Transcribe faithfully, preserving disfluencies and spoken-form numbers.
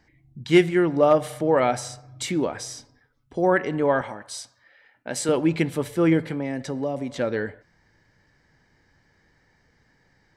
Give your love for us to us. Pour it into our hearts uh, so that we can fulfill your command to love each other